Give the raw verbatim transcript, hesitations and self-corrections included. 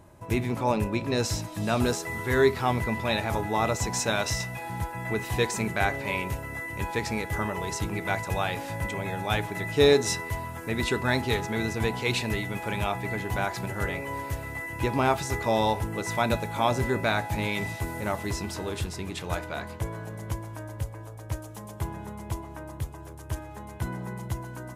maybe even calling weakness, numbness, very common complaint. I have a lot of success with fixing back pain and fixing it permanently so you can get back to life, enjoying your life with your kids. Maybe it's your grandkids. Maybe there's a vacation that you've been putting off because your back's been hurting. Give my office a call. Let's find out the cause of your back pain and offer you some solutions so you can get your life back.